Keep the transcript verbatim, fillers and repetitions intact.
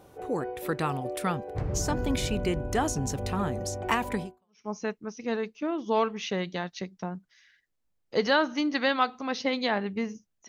port for Donald Trump, something she did dozens of times after he konuşması etmesi gerekiyor. Zor bir şey gerçekten. Ecaz deyince benim aklıma şey geldi. Biz